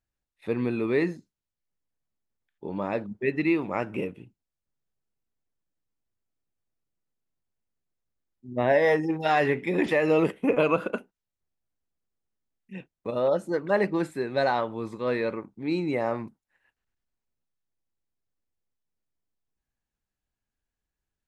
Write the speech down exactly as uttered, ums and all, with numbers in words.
فيرمين لوبيز، ومعاك بدري، ومعاك جافي. ما هي دي بقى، عشان كده مش عايز اقول لك خيارات. ما هو اصلا ملك وسط الملعب وصغير، مين يا عم؟